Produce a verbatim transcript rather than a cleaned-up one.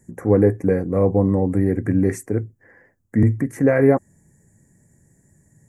tuvaletle lavabonun olduğu yeri birleştirip büyük bir kiler